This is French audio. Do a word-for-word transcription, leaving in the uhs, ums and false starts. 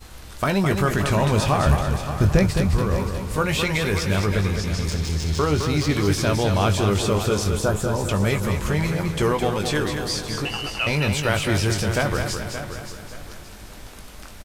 Finding your perfect home was hard, but thanks to Burrow, furnishing it has never been easy. Burrow's easy-to-assemble modular sofas and sectionals are made from premium, durable materials, stain and scratch-resistant fabrics.